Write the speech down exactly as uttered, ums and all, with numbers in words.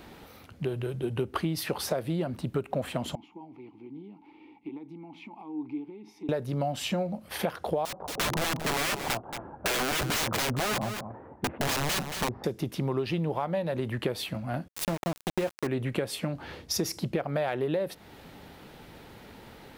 de, de, de, de prise sur sa vie, un petit peu de confiance en soi, on va y revenir. Et la dimension Aogere, c'est la dimension faire croître. Cette étymologie nous ramène à l'éducation. Hein. Si on considère que l'éducation, c'est ce qui permet à l'élève